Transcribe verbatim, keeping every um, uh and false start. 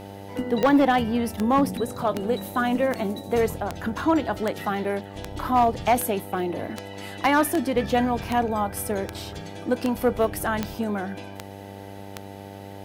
The one that I used most was called LitFinder, and there's a component of LitFinder called Essay Finder. I also did a general catalog search looking for books on humor.